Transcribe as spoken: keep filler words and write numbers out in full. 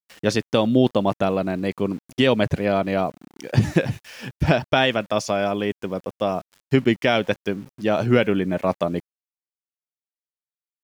ja sitten on muutama tällainen niin kuin geometriaan ja päivän tasaajaan liittyvä tota, hyvin käytetty ja hyödyllinen rata niin